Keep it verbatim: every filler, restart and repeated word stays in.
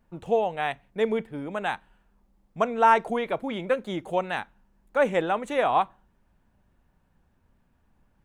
โท่ไงในมือถือมันอ่ะมันไลน์คุยกับผู้หญิงตั้งกี่คนน่ะก็เห็นแล้วไม่ใช่หรอ